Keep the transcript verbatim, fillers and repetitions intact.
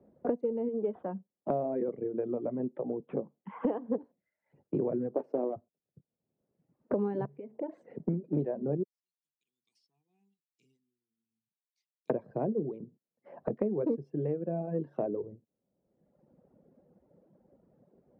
ocasiones en yesa. Ay, horrible, lo lamento mucho. Igual me pasaba. ¿Como en las fiestas? M- Mira, no es la pasaba en... para Halloween. Acá igual se celebra el Halloween.